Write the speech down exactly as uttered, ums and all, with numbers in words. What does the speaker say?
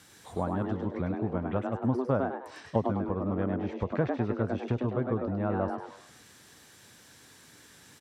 wchłania dwutlenku węgla z atmosfery. O tym porozmawiamy dziś w podcaście z okazji Światowego Dnia Lasów.